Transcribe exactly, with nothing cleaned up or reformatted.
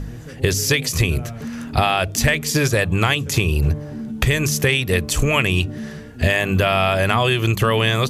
is sixteenth. Uh, Texas at nineteen. Penn State at twenty. And uh, and I'll even throw in, let's